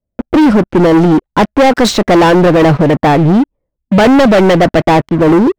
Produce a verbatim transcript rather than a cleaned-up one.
ರಾತ್ರಿ ಹೊತ್ತಿನಲ್ಲಿ ಅತ್ಯಾಕರ್ಷಕ ಲಾಂದ್ರಗಳ ಹೊರತಾಗಿ ಬಣ್ಣ ಬಣ್ಣದ ಪಟಾಕಿಗಳು